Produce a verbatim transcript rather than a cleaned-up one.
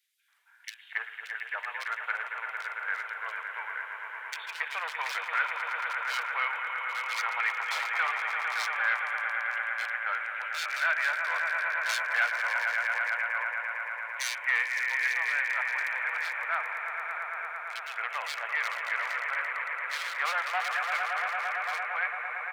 El llamado referéndum del veintiuno de octubre. Esto no fue un referéndum, pero fue una manifestación de multitudinaria con teatro que el gobierno de Rajoy podía haber ignorado. Pero no, cayeron, que era un referéndum. Y ahora el más referéndum fue